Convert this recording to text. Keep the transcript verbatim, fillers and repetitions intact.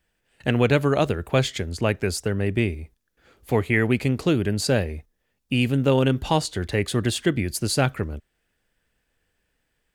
and whatever other questions like this there may be. For here we conclude and say, even though an impostor takes or distributes the sacrament,